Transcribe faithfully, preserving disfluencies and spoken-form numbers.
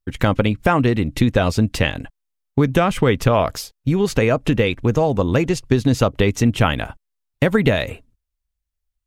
company founded in two thousand ten. With Daxue Talks, you will stay up to date with all the latest business updates in China every day.